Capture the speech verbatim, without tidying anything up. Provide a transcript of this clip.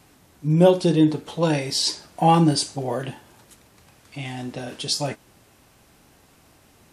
melted into place on this board, and uh, just like